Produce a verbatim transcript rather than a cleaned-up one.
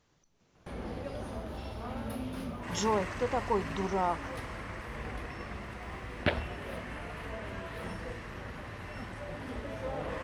джой кто такой дурак